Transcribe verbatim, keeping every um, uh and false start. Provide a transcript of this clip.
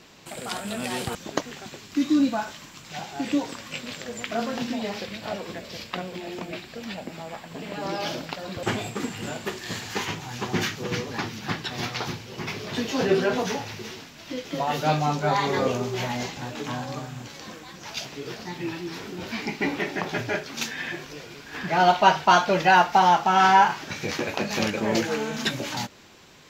Cucu nih Pak. Cucu. Berapa cucunya? Kalau udah kurang itu nggak membawa anak. Cucu ada berapa Bu? Mangga mangga Bu. Gak lepas sepatu dah apa-apa.